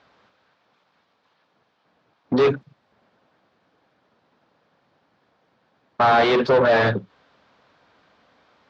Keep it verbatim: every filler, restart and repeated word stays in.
देख। हाँ ये तो है।